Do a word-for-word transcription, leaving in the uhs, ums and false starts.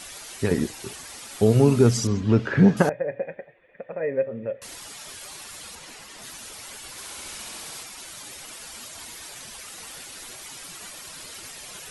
Ya, omurgasızlık. Aynen öyle.